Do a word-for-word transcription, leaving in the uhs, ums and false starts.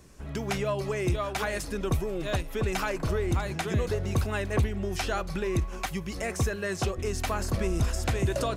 Do we always highest in the room, hey. Feeling high grade. high grade You know they decline every move, sharp blade. You be excellence, your ace pass speed. The thought